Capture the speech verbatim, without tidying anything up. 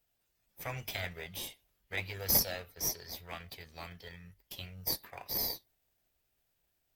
From Cambridge, regular services run to London King's Cross.